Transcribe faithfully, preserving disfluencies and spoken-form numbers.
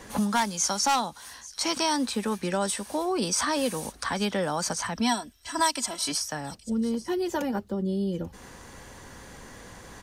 공간이 있어서 최대한 뒤로 밀어주고 이 사이로 다리를 넣어서 자면 편하게 잘 수 있어요. 오늘 편의점에 갔더니 이렇게